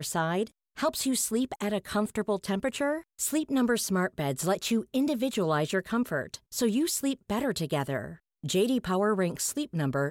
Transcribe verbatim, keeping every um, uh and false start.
side helps you sleep at a comfortable temperature. Sleep Number smart beds let you individualize your comfort so you sleep better together. J D Power ranks Sleep Number